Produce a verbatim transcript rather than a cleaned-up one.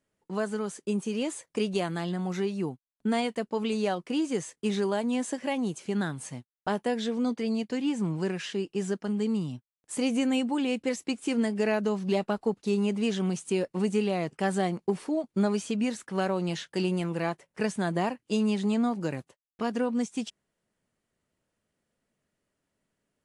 Возрос интерес к региональному жилью. На это повлиял кризис и желание сохранить финансы, а также внутренний туризм, выросший из-за пандемии. Среди наиболее перспективных городов для покупки недвижимости выделяют Казань, Уфу, Новосибирск, Воронеж, Калининград, Краснодар и Нижний Новгород. Подробности